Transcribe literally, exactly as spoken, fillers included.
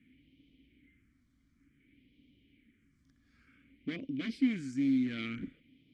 Well, this is the uh,